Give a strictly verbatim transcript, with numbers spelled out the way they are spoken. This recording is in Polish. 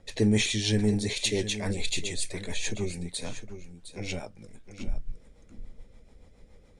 Czy ty myślisz, że między chcieć a nie chcieć jest jakaś różnica? Żadnej.